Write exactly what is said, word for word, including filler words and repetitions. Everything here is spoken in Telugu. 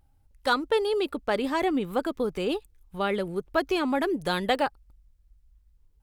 కంపెనీ మీకు పరిహారం ఇవ్వకపోతే, వాళ్ళ ఉత్పత్తి అమ్మడం దండగ.